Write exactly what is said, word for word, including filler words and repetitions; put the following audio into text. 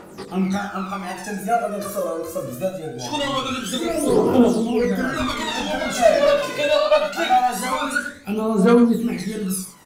غنبقى غنبقى معاك حتى مزيان غادي نخسر نخسر بزاف ديال الناس. شكون هو اللي بزاف؟ انا راه زاوي انا راه زاوي ما يسمحش لي نلبس